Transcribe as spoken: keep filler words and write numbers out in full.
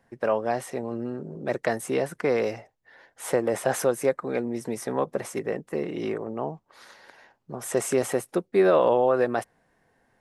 drogas en un- mercancías que se les asocia con el mismísimo presidente y uno no sé si es estúpido o demasiado.